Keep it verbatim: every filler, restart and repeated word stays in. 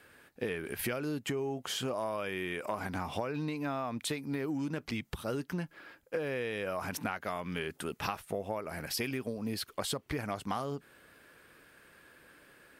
øh, fjollede jokes, og, øh, og han har holdninger om tingene, uden at blive prædikende. Øh, og han snakker om øh, du ved, parforhold, og han er selvironisk. Og så bliver han også meget